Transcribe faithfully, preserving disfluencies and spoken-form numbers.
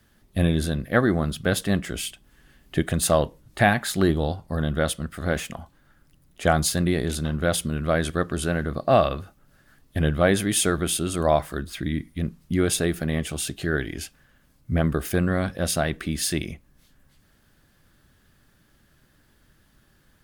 and it is in everyone's best interest to consult tax, legal, or an investment professional. John Cyndia is an investment advisor representative of, and advisory services are offered through U S A Financial Securities, member FINRA S I P C.